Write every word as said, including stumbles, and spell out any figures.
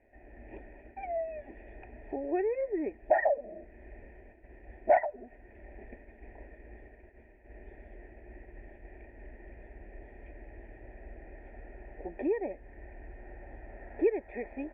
What is it? Well, get it. Get it, Trixie.